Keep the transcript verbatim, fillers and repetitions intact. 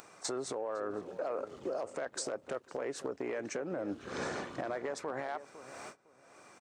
or uh, effects that took place with the engine, and and I guess we're happy